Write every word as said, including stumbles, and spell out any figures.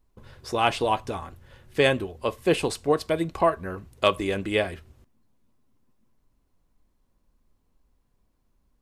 slash locked on. FanDuel, official sports betting partner of the N B A.